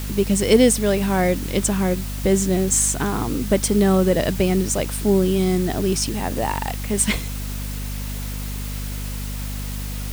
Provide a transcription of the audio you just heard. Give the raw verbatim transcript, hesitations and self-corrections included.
because it is really hard. It's a hard business, um, but to know that a band is like fully in, at least you have that, because